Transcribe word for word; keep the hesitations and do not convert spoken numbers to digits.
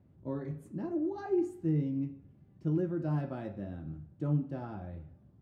Or it's not a wise thing to live or die by them. Don't die.